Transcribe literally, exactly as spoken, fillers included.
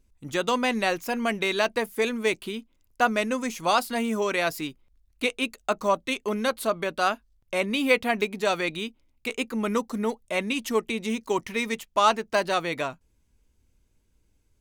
ਜਦੋਂ ਮੈਂ Nelson Mandela 'ਤੇ ਫ਼ਿਲਮ ਵੇਖੀ ਤਾਂ ਮੈਨੂੰ ਵਿਸ਼ਵਾਸ ਨਹੀਂ ਹੋ ਰਿਹਾ ਸੀ ਕਿ ਇੱਕ ਅਖੌਤੀ ਉੱਨਤ ਸੱਭਿਅਤਾ ਇੰਨੀ ਹੇਠਾਂ ਡਿੱਗ ਜਾਵੇਗੀ ਕਿ ਇੱਕ ਮਨੁੱਖ ਨੂੰ ਇੰਨੀ ਛੋਟੀ ਜਿਹੀ ਕੋਠੜੀ ਵਿੱਚ ਪਾ ਦਿੱਤਾ ਜਾਵੇਗਾ।